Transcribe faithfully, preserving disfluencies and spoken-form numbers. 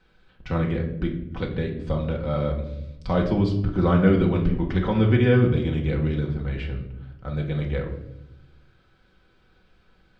trying to get big clickbait thumbnail uh, titles, because I know that when people click on the video, they're going to get real information and they're going to get